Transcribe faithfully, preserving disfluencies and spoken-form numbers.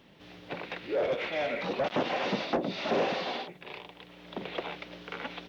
You have a can of